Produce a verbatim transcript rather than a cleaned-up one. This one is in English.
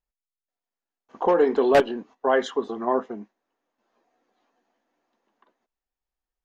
According to legend, Bryce was an orphan.